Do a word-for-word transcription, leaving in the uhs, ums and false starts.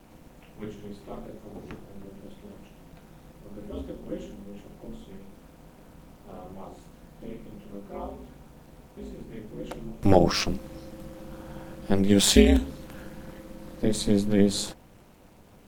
which we started from when we just launched. But the first equation, which of course you uh, must take into account, this is the equation of motion. And you see, this is this